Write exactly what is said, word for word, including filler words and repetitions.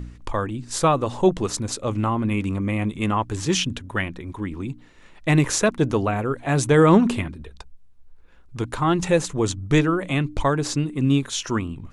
Party saw the hopelessness of nominating a man in opposition to Grant and Greeley and accepted the latter as their own candidate. The contest was bitter and partisan in the extreme.